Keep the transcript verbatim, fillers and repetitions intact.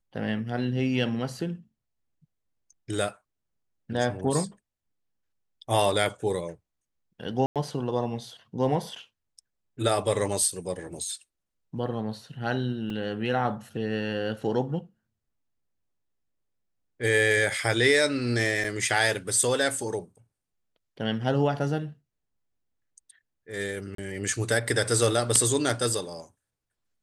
تمام. هل هي ممثل؟ لا، مش لاعب كورة؟ ممثل. اه لاعب كورة اه. جوه مصر ولا بره مصر؟ جوه مصر. لا، بره مصر، بره مصر. بره مصر. هل بيلعب في في أوروبا؟ آه حاليا. آه مش عارف، بس هو لعب في اوروبا. تمام. هل هو اعتزل؟ آه م- مش متأكد اعتزل ولا لا، بس اظن اعتزل اه.